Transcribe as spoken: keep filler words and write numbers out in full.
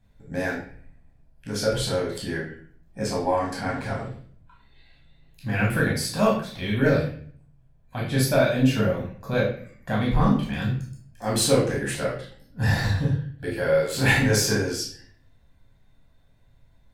Man, this episode, Q, is a long time coming. Man, I'm freaking stoked, dude, really. Like, just that intro clip got me pumped, man. I'm stoked that you're stoked. Because this is